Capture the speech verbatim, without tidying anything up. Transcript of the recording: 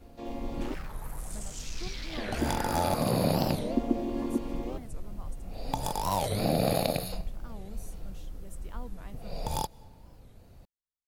aus und lässt die Augen einfach